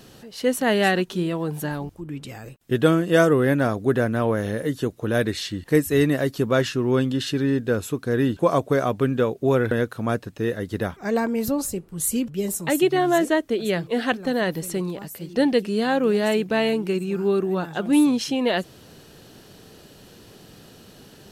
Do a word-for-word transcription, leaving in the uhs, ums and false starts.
Shi yasa yara ke yawan zawon gudu jare. Idan yaro yana gudanawa ya ake kula da shi, kai tsaye ne ake bashi ruwan gishiri da sukari ko akwai abin da uwar ya kamata ta yi a gida? A gida ma za ta iya in har tana da sanyi a kai. Don daga yaro ya yi bayan gari ruwa-ruwa abin yin shi ne a